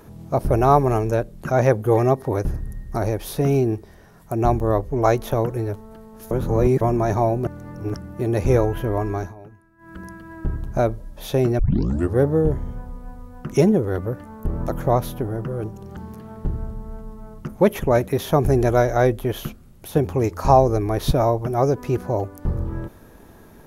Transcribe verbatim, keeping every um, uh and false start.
a phenomenon that I have grown up with. I have seen a number of lights out in the first leaf on my home, in the hills around my home. I've seen them in the river, in the river, across the river. And witch light is something that I, I just simply call them myself and other people